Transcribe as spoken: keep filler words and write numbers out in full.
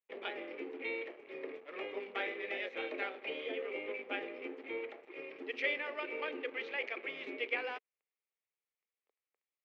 The train a run on the bridge like a breeze together.